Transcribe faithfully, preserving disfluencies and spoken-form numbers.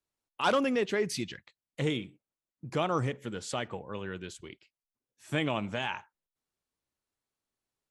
I don't think they trade Cedric. Hey, Gunnar hit for the cycle earlier this week. Thing on that.